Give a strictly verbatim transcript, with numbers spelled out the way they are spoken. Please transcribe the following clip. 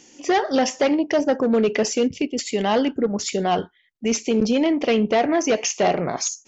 Utilitza les tècniques de comunicació institucional i promocional, distingint entre internes i externes.